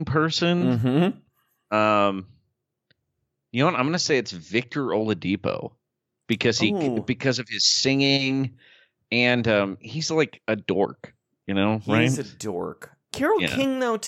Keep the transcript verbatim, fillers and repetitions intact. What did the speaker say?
person. Mm-hmm. Um, you know what? I'm going to say it's Victor Oladipo because he Ooh. because of his singing, and um, he's like a dork. You know, right? He's a dork. Carole yeah. King, though,